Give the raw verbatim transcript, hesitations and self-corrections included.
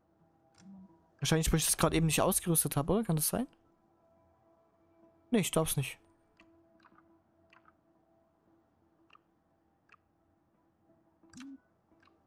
Wahrscheinlich, weil ich das gerade eben nicht ausgerüstet habe, oder? Kann das sein? Nee, ich glaub's nicht.